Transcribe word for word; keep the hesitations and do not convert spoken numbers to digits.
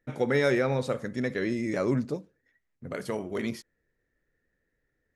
comedia, digamos, argentina que vi de adulto. Me pareció buenísimo.